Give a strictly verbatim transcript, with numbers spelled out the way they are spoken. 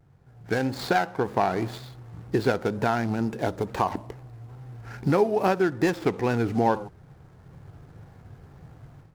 then sacrifice is at the diamond at the top. No other discipline is more